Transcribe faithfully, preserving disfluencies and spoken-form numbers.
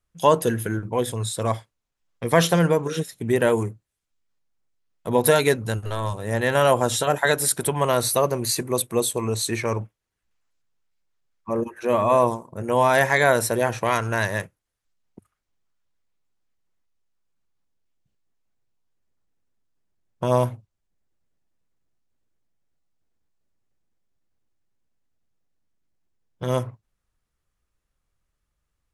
قاتل في البايثون الصراحه. ما ينفعش تعمل بقى بروجكت كبير قوي. بطيئه جدا، اه يعني انا لو هشتغل حاجه ديسك توب انا هستخدم السي بلس بلس ولا السي شارب ولا الجا، اه ان هو اي حاجه سريعه شويه عنها يعني. اه اه